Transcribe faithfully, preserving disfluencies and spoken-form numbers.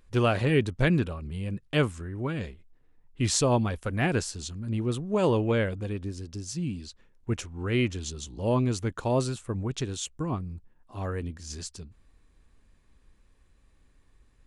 De la Haye depended on me in every way. He saw my fanaticism, and he was well aware that it is a disease which rages as long as the causes from which it has sprung are in existence.